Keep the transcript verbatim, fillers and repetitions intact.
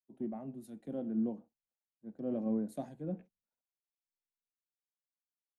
ويبقى عنده ذاكرة للغة، ذاكرة لغوية، صح كده؟